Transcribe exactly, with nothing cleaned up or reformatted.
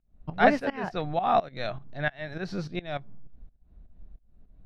What I said that? This a while ago, and I, and this is you know.